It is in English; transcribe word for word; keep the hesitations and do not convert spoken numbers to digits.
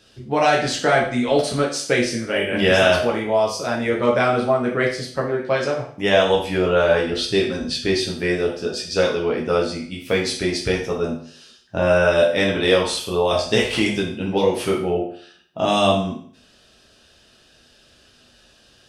what I described, the ultimate space invader. Yeah. That's what he was. And he'll go down as one of the greatest Premier League players ever. Yeah, I love your uh, your statement, space invader, because that's exactly what he does. He, he finds space better than uh, anybody else for the last decade in, in world football. Um,